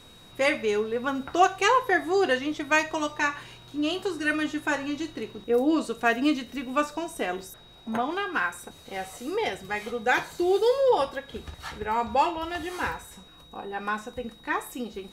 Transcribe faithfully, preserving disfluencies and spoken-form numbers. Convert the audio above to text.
Ferveu, levantou aquela fervura, a gente vai colocar quinhentas gramas de farinha de trigo. Eu uso farinha de trigo Vasconcelos. Mão na massa. É assim mesmo, vai grudar tudo um no outro aqui. Vai virar uma bolona de massa. Olha, a massa tem que ficar assim, gente.